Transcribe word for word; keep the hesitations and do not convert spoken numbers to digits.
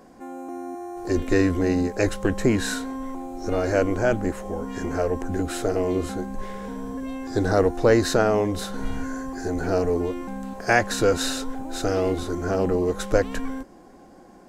It gave me expertise that I hadn't had before in how to produce sounds, in how to play sounds, and how to access sounds, and how to expect